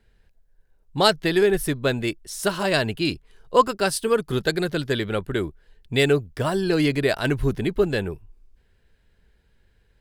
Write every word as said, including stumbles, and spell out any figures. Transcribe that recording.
మా తెలివైన సిబ్బంది సహాయానికి ఒక కస్టమర్ కృతజ్ఞతలు తెలిపినప్పుడు నేను గాలిలో ఎగిరే అనుభూతిని పొందాను.